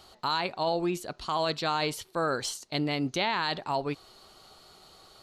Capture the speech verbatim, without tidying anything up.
I always apologize first, and then Dad always